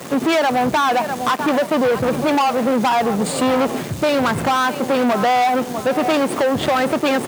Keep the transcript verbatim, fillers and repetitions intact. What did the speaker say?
inteira montada, aqui você deixa, você tem móveis em vários estilos, tem o mais clássico, tem o moderno, você tem os colchões, você tem as